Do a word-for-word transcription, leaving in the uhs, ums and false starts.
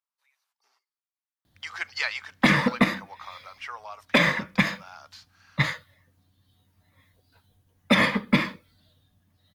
You could, yeah, you could totally make a Wakanda. I'm sure a lot of people have done that.